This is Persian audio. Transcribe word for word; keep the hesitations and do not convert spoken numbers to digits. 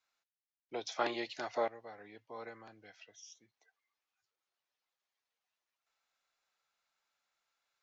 لطفاً یک نفر را برای بار من بفرستید.